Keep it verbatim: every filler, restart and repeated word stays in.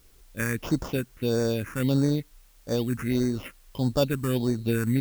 uh, chipset uh, family, uh, which is compatible with the